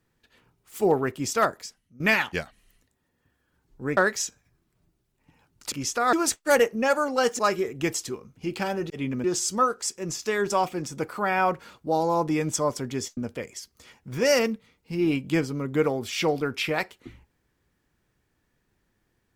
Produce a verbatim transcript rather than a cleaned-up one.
for Ricky Starks. Now, yeah. Ricky Starks, Ricky Starks, to his credit, never lets it like it gets to him. He kind of just smirks and stares off into the crowd while all the insults are just in the face. Then he gives him a good old shoulder check